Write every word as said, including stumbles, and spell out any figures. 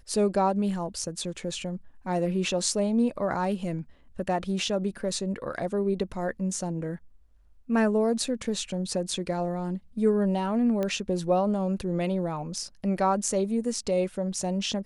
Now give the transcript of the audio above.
So God me help, said Sir Tristram, either he shall slay me or I him, but that he shall be christened or ever we depart in sunder. My lord Sir Tristram, said Sir Galeron, your renown and worship is well known through many realms, and God save you this day from Senchnep